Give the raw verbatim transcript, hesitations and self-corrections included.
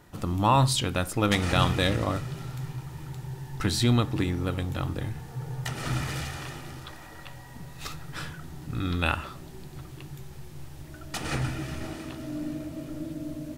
the monster that's living down there, or presumably living down there. Nah.